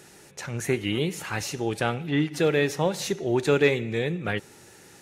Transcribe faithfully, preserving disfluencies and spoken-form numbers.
창세기 사십오 장 일 절에서 십오 절에 있는 말